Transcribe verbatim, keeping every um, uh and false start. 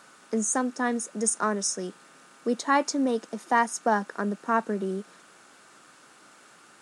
and sometimes dishonestly. We tried to make a fast buck on the property